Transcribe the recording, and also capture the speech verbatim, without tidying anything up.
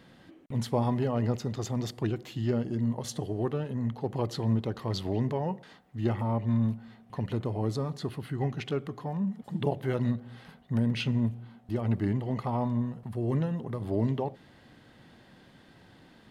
Und zwar haben wir ein ganz interessantes Projekt hier in Osterode in Kooperation mit der Kreiswohnbau. Wir haben komplette Häuser zur Verfügung gestellt bekommen. Und dort werden Menschen, die eine Behinderung haben, wohnen oder wohnen dort.